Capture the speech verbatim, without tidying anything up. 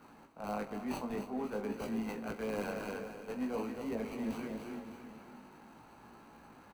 euh, que lui et son épouse avaient, avaient, avaient donné leur vie à Jésus.